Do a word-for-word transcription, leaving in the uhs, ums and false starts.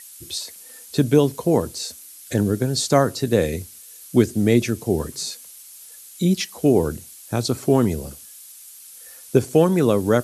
to build chords. And we're going to start today with major chords. Each chord has a formula. The formula represents